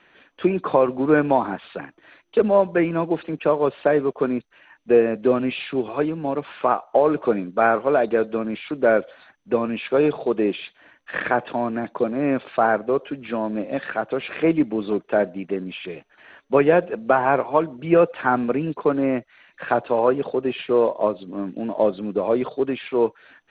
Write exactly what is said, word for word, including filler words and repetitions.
تو این کارگروه ما هستن که ما به اینا گفتیم که آقا سعی بکنید دانشجوهای ما رو فعال کنیم. به هر حال اگر دانشجو در دانشگاه خودش خطا نکنه، فردا تو جامعه خطاش خیلی بزرگتر دیده میشه. باید به هر حال بیا تمرین کنه، خطاهای خودش رو، آزم... اون آزموده های خودش رو